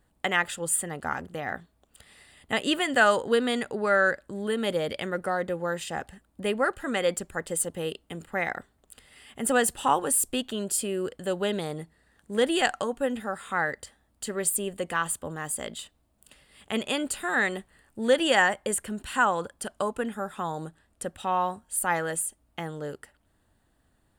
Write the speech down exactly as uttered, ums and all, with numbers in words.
an actual synagogue there. Now, even though women were limited in regard to worship, they were permitted to participate in prayer. And so as Paul was speaking to the women, Lydia opened her heart to receive the gospel message. And in turn, Lydia is compelled to open her home to Paul, Silas, and Luke.